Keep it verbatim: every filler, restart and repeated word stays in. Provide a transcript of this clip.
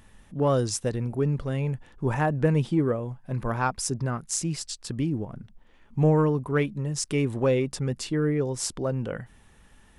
was that in Gwynplaine, who had been a hero, and perhaps had not ceased to be one, moral greatness gave way to material splendor.